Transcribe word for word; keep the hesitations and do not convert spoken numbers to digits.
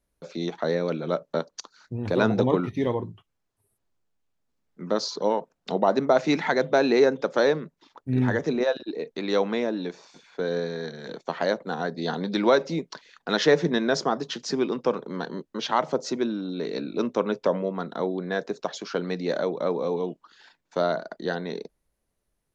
في حياة ولا لأ، مم، الكلام ده تراكمات كله. كتيره برضه. بس اه وبعدين بقى في الحاجات بقى اللي هي انت فاهم، امم. الحاجات اللي هي ال- اليومية اللي في في حياتنا عادي. يعني دلوقتي انا شايف ان الناس ما عادتش تسيب الانتر م- مش عارفة تسيب ال... الانترنت عموما، او انها تفتح سوشيال ميديا او او او او فيعني